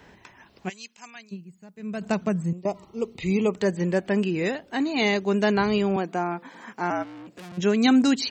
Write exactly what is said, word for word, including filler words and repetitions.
Ani phamani gi sapem batak pa zinda phi lopta zinda tangi ani gonda nang yong wata jo nyamdu